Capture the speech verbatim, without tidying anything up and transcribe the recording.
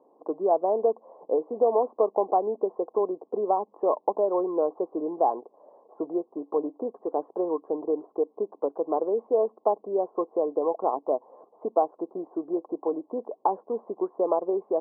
Të dyja vendet, e sidomos për kompanitë e sektorit privat që operojnë në secilin vend. Subjekti politik që ka shprehur qëndrim skeptik për këtë marrëveshje është Partia Social-Demokrate. Sipas këtij subjekti politik, ashtu sikurse marrëveshja